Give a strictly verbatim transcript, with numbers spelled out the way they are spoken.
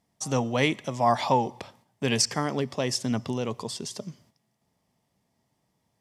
the weight of our hope that is currently placed in a political system.